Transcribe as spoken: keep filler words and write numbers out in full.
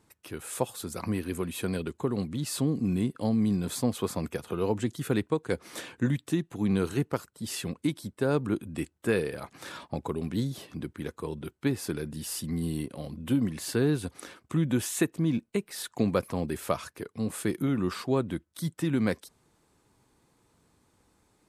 Forces armées révolutionnaires de Colombie sont nées en mille neuf cent soixante-quatre. Leur objectif à l'époque, lutter pour une répartition équitable des terres. En Colombie, depuis l'accord de paix, cela dit signé en deux mille seize, plus de sept mille ex-combattants des FARC ont fait eux le choix de quitter le maquis.